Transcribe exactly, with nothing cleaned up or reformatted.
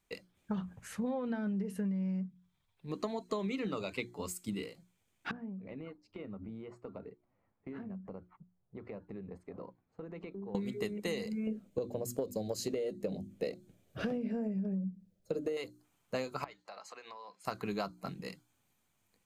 あ、そうなんですね。もともと見るのが結構好きで、はい。エヌエイチケー の ビーエス とかで冬はい。になったらよくやってるんですけど、それで結構見てて、えうわこのスポーツ面白いって思って、ー、はいはいはい。それで大学入ったらそれのサークルがあったんで、